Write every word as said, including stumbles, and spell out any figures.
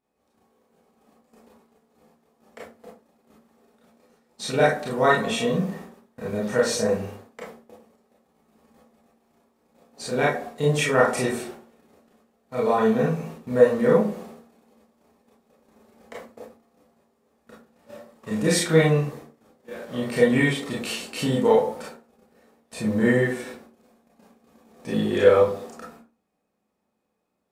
Select the write machine and then press send. Select interactive alignment menu. In this screen, you can use the keyboard to move the uh,